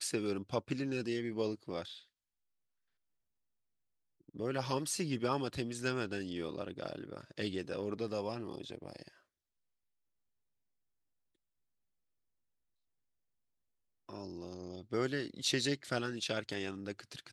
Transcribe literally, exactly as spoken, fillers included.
seviyorum. Papilina diye bir balık var. Böyle hamsi gibi ama temizlemeden yiyorlar galiba. Ege'de. Orada da var mı acaba ya? Allah Allah. Böyle içecek falan içerken yanında kıtır